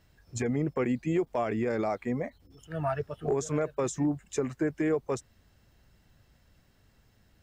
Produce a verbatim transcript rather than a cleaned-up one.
जमीन पड़ी थी जो पहाड़िया इलाके में, उसमें हमारे पशु उसमें पशु चलते थे और पशु